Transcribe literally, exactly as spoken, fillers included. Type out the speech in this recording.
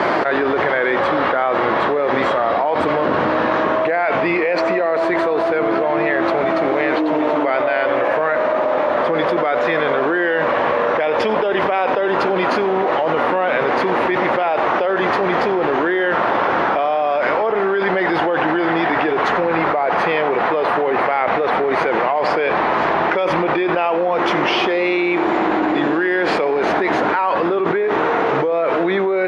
Now you're looking at a two thousand twelve Nissan Altima. Got the S T R six oh sevens on here, twenty-two inch, twenty-two by nine in the front, twenty-two by ten in the rear. Got a two thirty-five thirty twenty-two on the front and a two fifty-five thirty twenty-two in the rear. Uh, in order to really make this work, you really need to get a twenty by ten with a plus forty-five, plus forty-seven offset. Customer did not want to shave the rear, so it sticks out a little bit, but we would